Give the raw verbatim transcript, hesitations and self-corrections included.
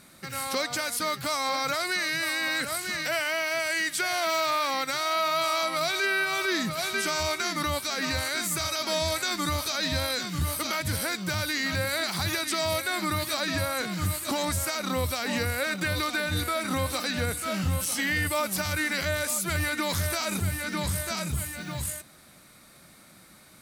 تو کس و کارمی ای جانم علی علی جانم رقیه سربانم رقیه مدح دلیل هیجانم رقیه کوثر رقیه دل و دل بر رقیه زیباترین اسم یه دختر